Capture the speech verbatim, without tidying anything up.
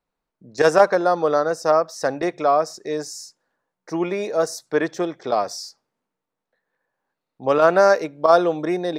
Jazakallah Maulana Sahab, Sunday class is truly a spiritual class. Maulana Iqbal Umri ne